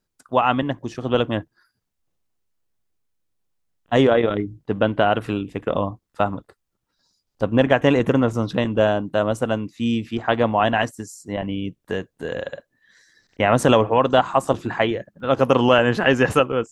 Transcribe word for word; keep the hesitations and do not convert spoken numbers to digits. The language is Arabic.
وقع منك مش واخد بالك منها. ايوه ايوه ايوه، تبقى انت عارف الفكره، اه فاهمك. طب نرجع تاني لإترنال سانشاين ده، انت مثلا في في حاجه معينه عايز تس يعني ت... ت... يعني مثلا لو الحوار ده حصل في الحقيقه لا قدر الله، يعني مش عايز يحصل، بس